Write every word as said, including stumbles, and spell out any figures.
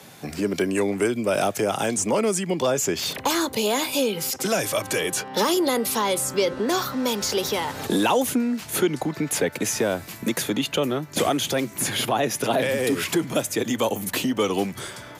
Hier mit den jungen Wilden bei R P R eins, neun Uhr siebenunddreißig. R P R hilft. Live-Update. Rheinland-Pfalz wird noch menschlicher. Laufen für einen guten Zweck ist ja nichts für dich, John, ne? Zu anstrengend, zu schweißtreibend. Hey. Du stümperst ja lieber auf dem Keyboard rum.